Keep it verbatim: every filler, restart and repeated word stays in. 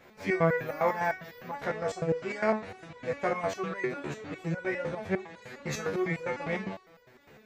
en la hora más calurosa del día, de estar a la sombra y de solicitar la hidratación y sobre todo vigilar también